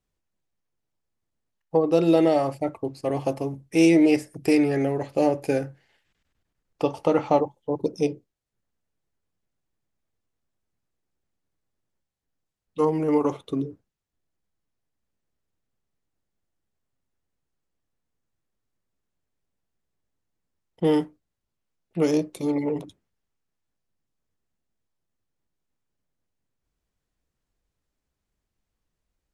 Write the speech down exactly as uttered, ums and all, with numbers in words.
هو ده اللي انا فاكره بصراحة. طب ايه مثل تاني يعني لو رحتها ت- تقترح اروح شاطئ ايه؟ عمري ما رحت ده. مم. وايه تاني ممكن؟